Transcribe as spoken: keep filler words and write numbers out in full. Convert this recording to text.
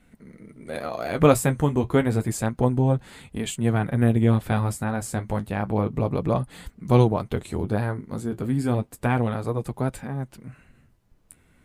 ebből a szempontból, környezeti szempontból, és nyilván energiafelhasználás szempontjából, bla bla bla, valóban tök jó, de azért a víz alatt tárolni az adatokat, hát